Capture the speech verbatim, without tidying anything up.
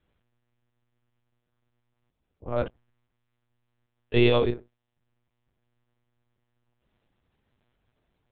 Vale. Sí, obvio.